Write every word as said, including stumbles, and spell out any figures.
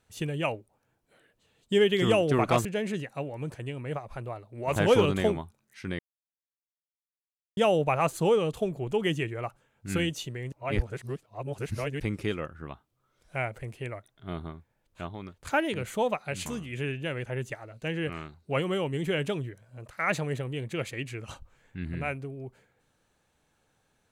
新的药物，因为这个药物把它是真是假，我们肯定没法判断了。我所有的痛是那个药物把它所有的痛苦都给解决了，嗯、所以起名啊，我的是不是啊？我的是 painkiller 是吧？哎 ，painkiller， 嗯哼。然后呢？他这个说法自己是认为他是假的，嗯、但是我又没有明确的证据。他生没生病，这谁知道？嗯、那都